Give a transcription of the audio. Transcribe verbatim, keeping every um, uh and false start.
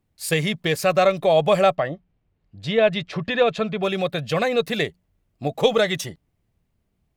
ସେହି ପେସାଦାରଙ୍କ ଅବହେଳା ପାଇଁ, ଯିଏ ଆଜି ଛୁଟିରେ ଅଛନ୍ତି ବୋଲି ମୋତେ ଜଣାଇନଥିଲେ, ମୁଁ ଖୁବ୍ ରାଗିଛି।